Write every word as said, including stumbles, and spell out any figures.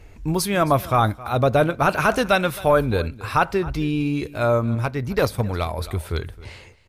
Muss mich ja mal fragen, aber deine, hatte deine Freundin, hatte die, ähm, hatte die das Formular ausgefüllt?